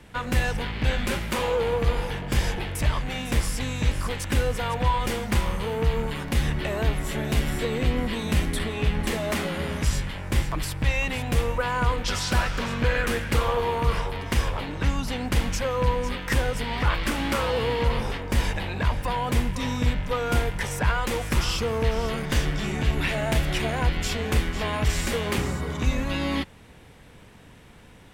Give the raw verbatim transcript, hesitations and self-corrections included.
I've never been before. Tell me your secrets, cause I wanna know everything between us. I'm spinning around just like a merry-go. I'm losing control cause I'm rock and roll. And I'm falling deeper cause I know for sure you have captured my soul. You